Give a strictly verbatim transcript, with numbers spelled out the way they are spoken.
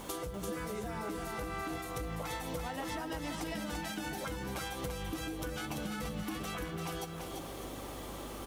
No se dirá. A la llama que cierra.